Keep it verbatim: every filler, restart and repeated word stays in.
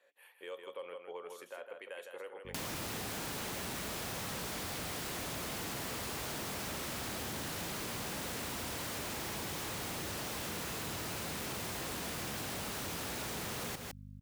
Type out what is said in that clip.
Jotkut on nyt puhunut sitä, että pitäisikö republikaanit...